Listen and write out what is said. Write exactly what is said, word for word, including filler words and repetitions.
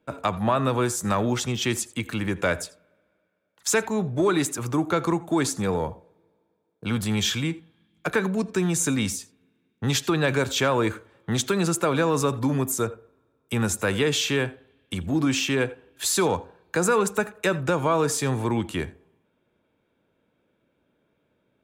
обманывать, наушничать и клеветать. Всякую болесть вдруг как рукой сняло. Люди не шли, а как будто неслись. Ничто не огорчало их, ничто не заставляло задуматься. И настоящее, и будущее, все, казалось, так и отдавалось им в руки.